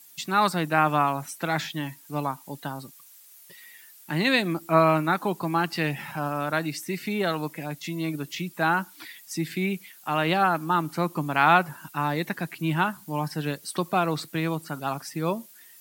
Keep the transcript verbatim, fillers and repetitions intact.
naozaj dával strašne veľa otázok. A neviem, uh, nakoľko máte uh, radi sci-fi, alebo či niekto číta sci-fi, ale ja mám celkom rád a je taká kniha, volá sa, že Stopárov sprievodca galaxiou.